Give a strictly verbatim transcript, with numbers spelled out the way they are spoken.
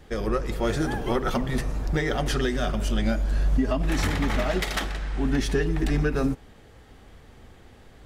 Oder? Ich weiß nicht, haben die, nee, haben schon länger, haben schon länger. Die haben das so geteilt und das stellen wir immer dann